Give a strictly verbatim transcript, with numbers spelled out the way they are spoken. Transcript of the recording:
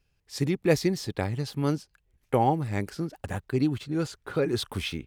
"Slip لٮ۪س" سٹایلس منٛز Tom ہینک سنٛز اداکٲری وچھنۍ ٲس خالص خوشی۔